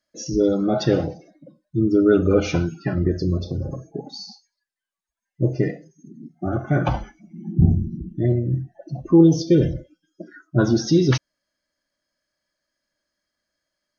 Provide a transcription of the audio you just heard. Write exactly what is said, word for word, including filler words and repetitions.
the material. In the real version, you can get the material, of course. Okay, my plan. And the pool is filling. As you see, the